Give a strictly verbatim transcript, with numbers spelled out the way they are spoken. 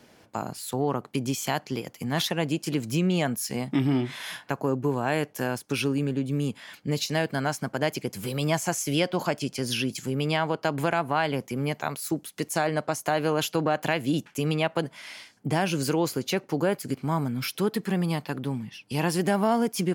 по сорок-пятьдесят лет. И наши родители в деменции, угу. такое бывает с пожилыми людьми, начинают на нас нападать и говорят: вы меня со свету хотите сжить, вы меня вот обворовали, ты мне там суп специально поставила, чтобы отравить, ты меня под... Даже взрослый человек пугается и говорит: мама, ну что ты про меня так думаешь? Я разве давала тебе